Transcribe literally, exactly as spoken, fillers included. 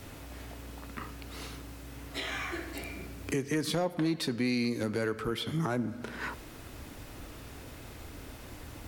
it, it's helped me to be a better person. I'm,